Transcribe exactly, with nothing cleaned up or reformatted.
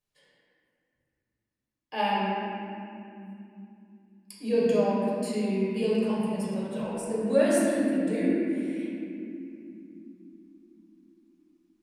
um, your dog to build confidence with other dogs. The worst thing you can do